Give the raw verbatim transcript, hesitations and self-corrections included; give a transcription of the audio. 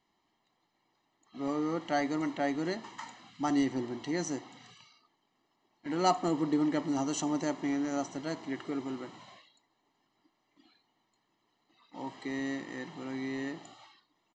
Try করবেন, try করে বানিয়ে ফেলবেন। ঠিক আছে, এটা হলো আপনার উপর ডিপেন্ড করে, আপনার হাতের সময়তে আপনি রাস্তাটা ক্রিয়েট করে ফেলবেন। ওকে, এরপরে গিয়ে